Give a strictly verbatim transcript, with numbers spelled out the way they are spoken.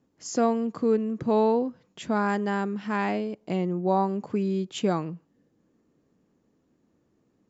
Song Koon Poh Chua Nam Hai and Wong Kwei Cheong